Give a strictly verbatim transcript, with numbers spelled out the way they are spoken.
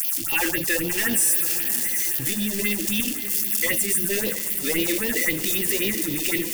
are the terminals. V U N T, S is the variable and T is a, we can